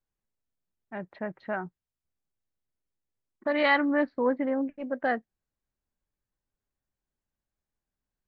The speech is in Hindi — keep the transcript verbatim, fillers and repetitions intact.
अच्छा अच्छा। पर यार मैं सोच रही हूँ कि पता